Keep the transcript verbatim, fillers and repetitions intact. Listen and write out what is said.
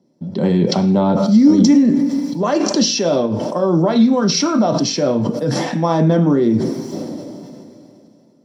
I, I'm not. You I, didn't like the show, or right? You weren't sure about the show, if my memory.